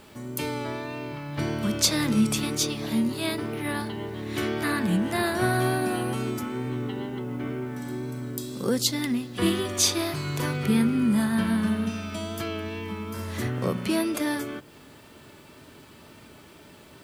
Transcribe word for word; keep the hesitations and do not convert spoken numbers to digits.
我这里天气很炎热，哪里呢？我这里一切都变了，我变得